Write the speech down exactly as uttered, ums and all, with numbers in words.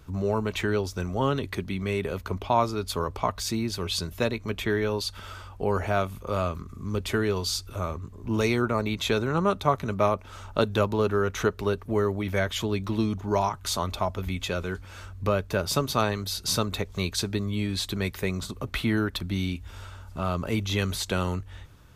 more materials than one. It could be made of composites or epoxies or synthetic materials, or have um, materials um, layered on each other. And I'm not talking about a doublet or a triplet where we've actually glued rocks on top of each other, but uh, sometimes some techniques have been used to make things appear to be um, a gemstone.